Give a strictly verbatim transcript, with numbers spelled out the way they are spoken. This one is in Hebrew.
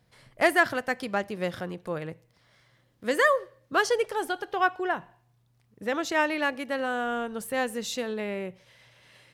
איזה החלטה קיבלתי ואיך אני פועלת. וזהו, מה שנקרא, זאת התורה כולה. זה מה שהיה לי להגיד על הנושא הזה של